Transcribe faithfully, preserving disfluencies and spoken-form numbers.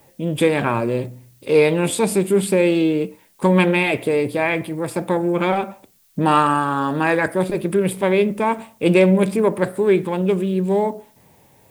in generale. E non so se tu sei come me, che, che hai anche questa paura, ma, ma è la cosa che più mi spaventa ed è il motivo per cui quando vivo